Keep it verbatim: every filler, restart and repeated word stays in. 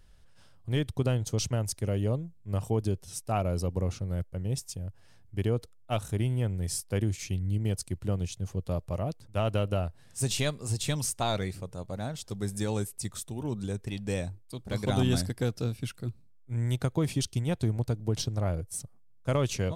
Он едет куда-нибудь в Ашмянский район, находит старое заброшенное поместье, берет охрененный старющий немецкий пленочный фотоаппарат. Да-да-да. Зачем, зачем старый фотоаппарат, чтобы сделать текстуру для три дэ Тут, программы? Походу, есть какая-то фишка. Никакой фишки нету, ему так больше нравится. Короче,